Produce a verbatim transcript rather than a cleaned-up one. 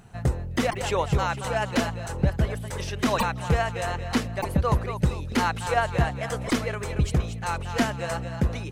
Пьян, общага, мы остаешься тишиной, общага, как исток реки, общага, это твои первые мечты, общага, ты